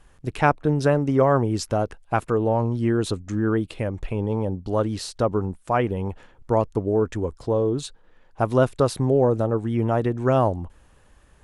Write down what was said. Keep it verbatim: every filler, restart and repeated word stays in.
The captains and the armies that, after long years of dreary campaigning and bloody stubborn fighting, brought the war to a close, have left us more than a reunited realm.